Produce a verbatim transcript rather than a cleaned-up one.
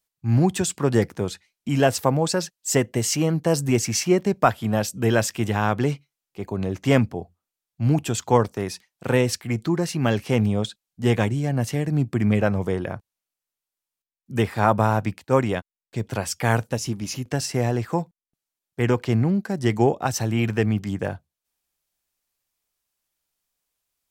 muchos proyectos y las famosas setecientas diecisiete páginas de las que ya hablé, que con el tiempo, muchos cortes, reescrituras y malgenios llegarían a ser mi primera novela. Dejaba a Victoria, que tras cartas y visitas se alejó, pero que nunca llegó a salir de mi vida.